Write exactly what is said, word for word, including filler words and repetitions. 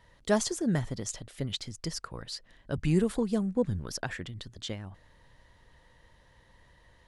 Just as the Methodist had finished his discourse, a beautiful young woman was ushered into the jail.